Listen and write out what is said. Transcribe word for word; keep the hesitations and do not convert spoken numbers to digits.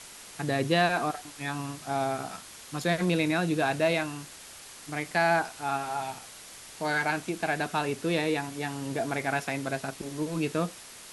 Ada aja orang yang uh, maksudnya milenial juga ada yang mereka uh, toleransi terhadap hal itu ya yang yang nggak mereka rasain pada saat dulu gitu.